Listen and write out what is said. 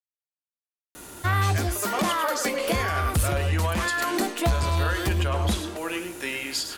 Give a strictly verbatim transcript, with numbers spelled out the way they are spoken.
And for the most part, we can. Uh, U I T does a very good job of supporting these